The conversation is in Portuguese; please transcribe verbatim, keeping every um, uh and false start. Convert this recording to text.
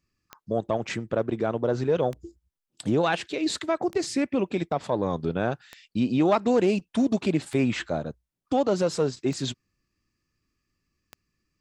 montar um time para brigar no Brasileirão. E eu acho que é isso que vai acontecer pelo que ele tá falando, né? E, e eu adorei tudo que ele fez, cara. Todas essas esses